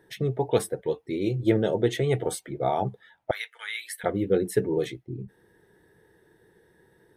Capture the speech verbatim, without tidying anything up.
Roční pokles teploty jim neobyčejně prospívá a je pro jejich zdraví velice důležitý.